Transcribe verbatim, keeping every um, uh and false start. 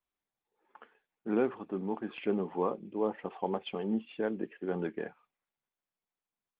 L'œuvre de Maurice Genevoix doit sa formation initiale d'écrivain de guerre.